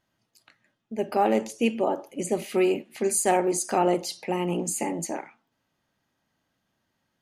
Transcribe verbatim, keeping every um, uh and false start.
The College Depot is a free, full-service college planning center.